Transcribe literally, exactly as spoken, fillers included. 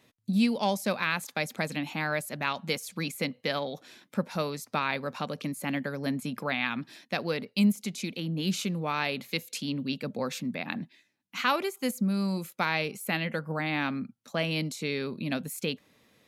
You also asked Vice President Harris about this recent bill proposed by Republican Senator Lindsey Graham that would institute a nationwide fifteen-week abortion ban. How does this move by Senator Graham play into, you know, the state?